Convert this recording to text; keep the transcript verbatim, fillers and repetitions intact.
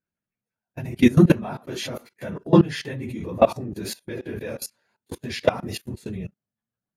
Eine gesunde Marktwirtschaft kann ohne ständige Überwachung des Wettbewerbs durch den Staat nicht funktionieren.